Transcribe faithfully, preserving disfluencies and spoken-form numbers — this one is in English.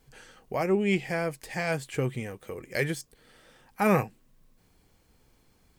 Why do we have Taz choking out Cody? I just, I don't know.